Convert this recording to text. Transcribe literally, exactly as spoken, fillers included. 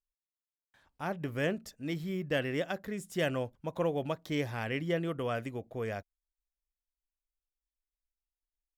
Advent nĩ ihinda rĩrĩa akristiano makoragwo makĩharĩria nĩ ũndũ wa thigũkũ ya